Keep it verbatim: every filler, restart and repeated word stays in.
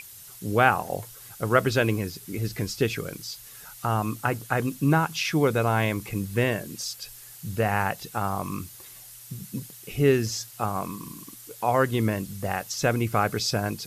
well, uh, representing his his constituents, um, I, I'm not sure that I am convinced that um, his um, argument that seventy-five percent